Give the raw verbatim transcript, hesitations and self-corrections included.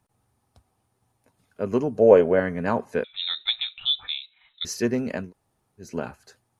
A little boy wearing an outfit is sitting and looking to his left.